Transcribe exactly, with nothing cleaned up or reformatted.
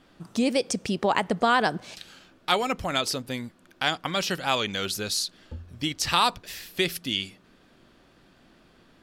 give it to people at the bottom. I want to point out something. I, I'm not sure if Allie knows this. The top fifty